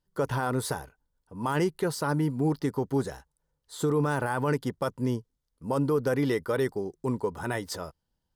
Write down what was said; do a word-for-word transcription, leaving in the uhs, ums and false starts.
कथाअनुसार माणिक्यसामी मूर्तिको पूजा सुरुमा रावणकी पत्नी मन्दोदरीले गरेको उनको भनाइ छ।